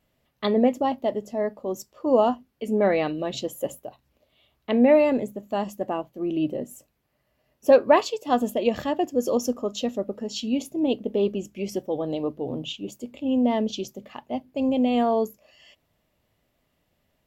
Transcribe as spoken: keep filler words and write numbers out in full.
And the midwife that the Torah calls Puah is Miriam, Moshe's sister. And Miriam is the first of our three leaders. So Rashi tells us that Yocheved was also called Shifra because she used to make the babies beautiful when they were born. She used to clean them, she used to cut their fingernails.